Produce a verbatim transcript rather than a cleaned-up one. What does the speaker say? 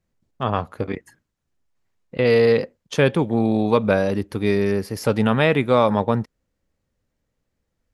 Ah, ho capito. E, cioè tu, vabbè, hai detto che sei stato in America, ma quanti